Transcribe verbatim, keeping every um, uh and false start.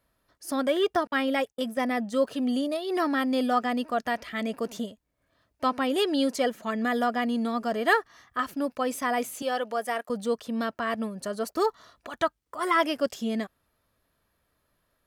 सधैँ तपाईँलाई एकजना जोखिम लिनै नमान्ने लगानीकर्ता ठानेको थिएँ। तपाईँले म्युचुअल फन्डमा लगानी नगरेर आफ्नो पैसालाई सेयर बजारको जोखिममा पार्नुहुन्छ जस्तो पटक्क लागेको थिएन।